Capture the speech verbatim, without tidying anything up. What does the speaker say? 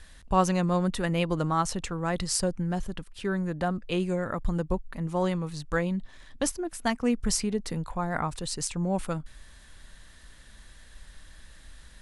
Pausing a moment to enable the master to write his certain method of curing the dumb ager upon the book and volume of his brain, Mister McSnagley proceeded to inquire after Sister Morpher.